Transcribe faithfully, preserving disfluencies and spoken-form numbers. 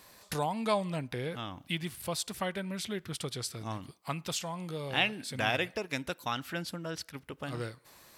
Strong గా ఉందంటే ఇది ఫస్ట్ ఫైవ్ టెన్ మినిట్స్ లో ఈ ట్విస్ట్ వచ్చేస్తుంది. అంత స్ట్రాంగ్. అండ్ డైరెక్టర్ కి ఎంత కాన్ఫిడెన్స్ ఉండాలి స్క్రిప్ట్ పైన.